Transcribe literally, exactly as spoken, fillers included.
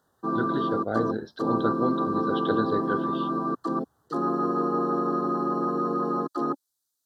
Glücklicherweise ist der Untergrund an dieser Stelle sehr griffig.